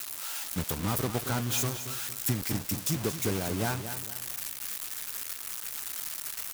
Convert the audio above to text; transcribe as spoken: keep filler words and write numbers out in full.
Με το μαύρο ποκάμισο, την κριτική ντοπιολαλιά